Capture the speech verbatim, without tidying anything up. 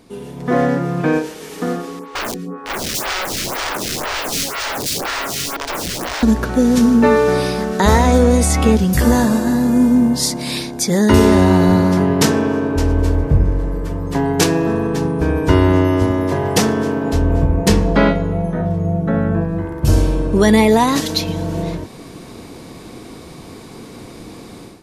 A clue, I was getting close to you. When I left you,